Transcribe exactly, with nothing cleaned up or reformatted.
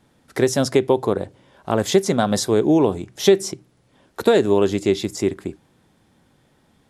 v kresťanskej pokore. Ale všetci máme svoje úlohy. Všetci. Kto je dôležitejší v cirkvi?